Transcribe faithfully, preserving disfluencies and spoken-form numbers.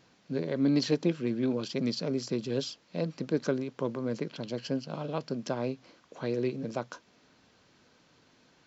The administrative review was in its early stages and typically problematic transactions are allowed to die quietly in the dark